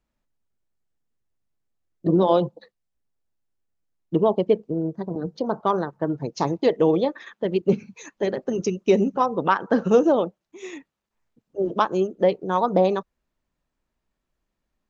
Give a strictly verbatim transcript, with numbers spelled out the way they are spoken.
Đúng rồi. Đúng rồi, cái việc ừ, tha thứ trước mặt con là cần phải tránh tuyệt đối nhá, tại vì tớ đã từng chứng kiến con của bạn tớ rồi. Ừ, bạn ấy đấy, nó còn bé, nó